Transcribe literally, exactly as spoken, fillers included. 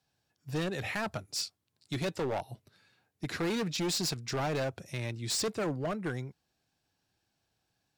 Then it happens. You hit the wall. The creative juices have dried up, and you sit there wondering,